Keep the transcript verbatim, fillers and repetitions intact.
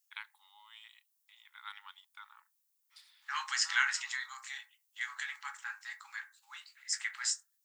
era cool y, y era animalita, ¿no? No, pues claro, es que yo digo que, yo digo que lo impactante de comer cuy es que pues